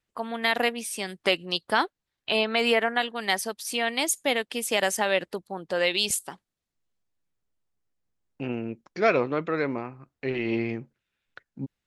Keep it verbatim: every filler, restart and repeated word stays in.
como una revisión técnica. Eh, me dieron algunas opciones, pero quisiera saber tu punto de vista. Mm, claro, no hay problema. Eh,